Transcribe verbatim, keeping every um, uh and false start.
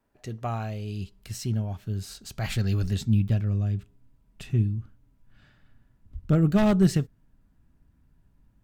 by casino offers, especially with this new Dead or Alive two. But regardless, if